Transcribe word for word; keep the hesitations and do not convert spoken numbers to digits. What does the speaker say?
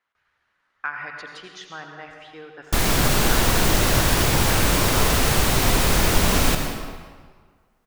I had to teach my nephew the